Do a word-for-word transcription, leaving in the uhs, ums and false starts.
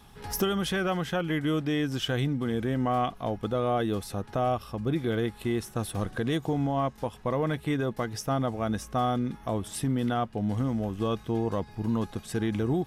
ستړي مشه دا مشال ریډیو د شاهین بنيره ما او په دغه یو ساته خبري غړې کې ستاسو هر کلی کوم په خبرونه کې د پاکستان افغانستان او سیمه په مهمو موضوعاتو راپورونو تفسیری لرو